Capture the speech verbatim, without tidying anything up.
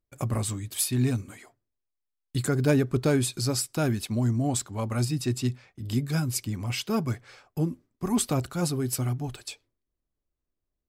образует Вселенную. И когда я пытаюсь заставить мой мозг вообразить эти гигантские масштабы, он просто отказывается работать.